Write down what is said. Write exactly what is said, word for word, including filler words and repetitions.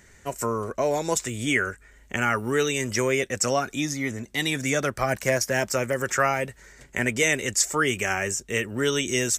for, oh, almost a year, and I really enjoy it. It's a lot easier than any of the other podcast apps I've ever tried. And again, it's free, guys. It really is